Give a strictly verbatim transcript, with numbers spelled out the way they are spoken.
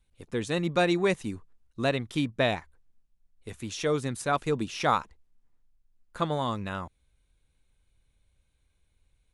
If there's anybody with you, let him keep back. If he shows himself, he'll be shot. Come along now.